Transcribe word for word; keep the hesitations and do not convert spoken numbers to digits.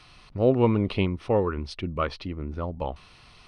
An old woman came forward and stood by Stephen's elbow.